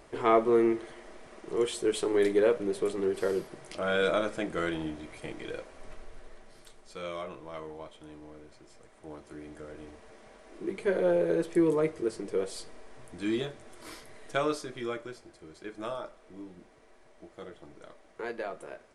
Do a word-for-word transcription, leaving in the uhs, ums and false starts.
hobbling. I wish there's some way to get up and this wasn't retarded. I, I think Guardian you, you can't get up. So I don't know why we're watching anymore. This is like four and three in Guardian. Because people like to listen to us. Do you? Tell us if you like listening to us. If not, we'll, we'll cut our tongues out. I doubt that.